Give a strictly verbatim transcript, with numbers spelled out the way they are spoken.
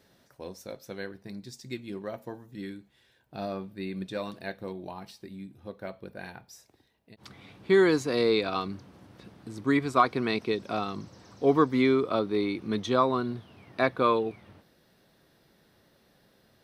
close-ups of everything, just to give you a rough overview of the Magellan Echo watch that you hook up with apps. Here is a, um, as brief as I can make it, um, overview of the Magellan Echo